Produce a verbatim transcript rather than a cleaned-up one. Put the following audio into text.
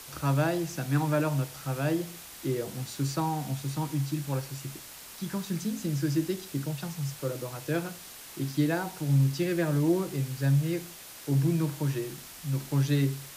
travail, ça met en valeur notre travail et on se sent, on se sent utile pour la société. Key Consulting, c'est une société qui fait confiance en ses collaborateurs et qui est là pour nous tirer vers le haut et nous amener au bout de nos projets. Nos projets